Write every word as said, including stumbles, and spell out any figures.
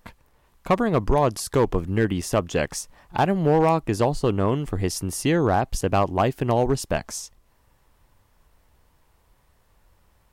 Covering a broad scope of nerdy subjects, Adam Warrock is also known for his sincere raps about life in all respects.